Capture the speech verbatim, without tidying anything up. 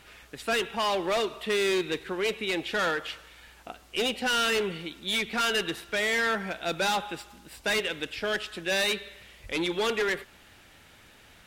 Saint Paul wrote to the Corinthian church, uh, anytime you kind of despair about the state of the church today, and you wonder if